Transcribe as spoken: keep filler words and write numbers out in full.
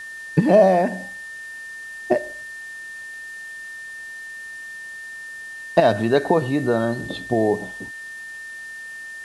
É, é, a vida é corrida, né? Tipo,